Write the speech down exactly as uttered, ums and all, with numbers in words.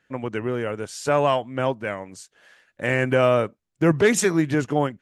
what they really are, the sellout meltdowns. And uh, they're basically just going